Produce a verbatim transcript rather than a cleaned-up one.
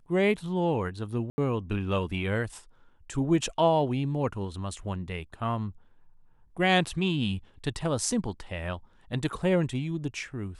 great lords of the world below the earth, to which all we mortals must one day come, grant me to tell a simple tale and declare unto you the truth.